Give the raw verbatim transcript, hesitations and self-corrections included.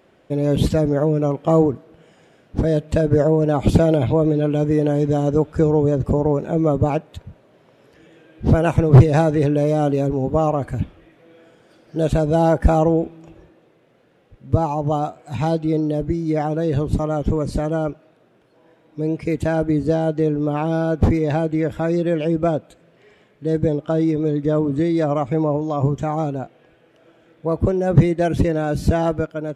يستمعون القول فيتبعون أحسنه ومن الذين إذا ذكروا يذكرون. أما بعد، فنحن في هذه الليالي المباركة نتذاكر بعض هدي النبي عليه الصلاة والسلام من كتاب زاد المعاد في هدي خير العباد لابن قيم الجوزية رحمه الله تعالى. وكنا في درسنا السابق